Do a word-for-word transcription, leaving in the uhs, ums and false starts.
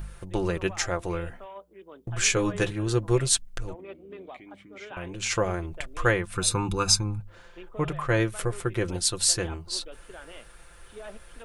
a belated traveler, who showed that he was a Buddhist pilgrim from shrine to shrine to pray for some blessing or to crave for forgiveness of sins.